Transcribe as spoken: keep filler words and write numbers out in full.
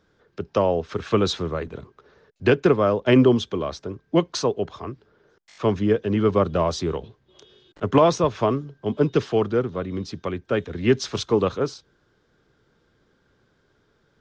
betaal vir vullisverwydering. Dit terwyl eiendomsbelasting ook sal opgaan vanweë 'n nuwe waardasierol. In plaas daarvan om in te vorder wat die munisipaliteit reeds verskuldig is,